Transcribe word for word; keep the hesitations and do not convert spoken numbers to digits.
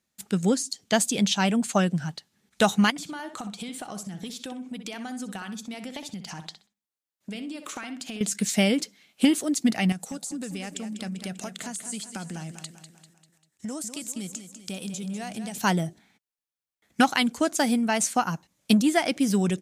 bewusst, dass die Entscheidung Folgen hat. Doch manchmal kommt Hilfe aus einer Richtung, mit der man so gar nicht mehr gerechnet hat. Wenn dir Crime Tales gefällt, hilf uns mit einer kurzen Bewertung, damit der Podcast sichtbar bleibt. Los geht's mit Der Ingenieur in der Falle. Noch ein kurzer Hinweis vorab. In dieser Episode